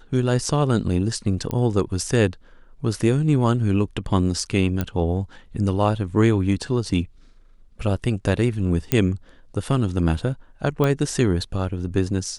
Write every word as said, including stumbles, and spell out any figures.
who lay silently listening to all that was said, was the only one who looked upon the scheme at all in the light of real utility. But I think that even with him, the fun of the matter outweighed the serious part of the business.